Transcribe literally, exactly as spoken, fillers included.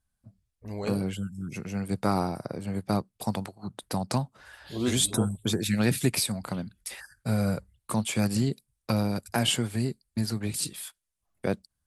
Oui, Euh, je, je, je ne vais pas, je ne vais pas prendre beaucoup de ton temps. oui, Juste, euh, dis-moi. j'ai j'ai une réflexion quand même. Euh, Quand tu as dit euh, achever mes objectifs.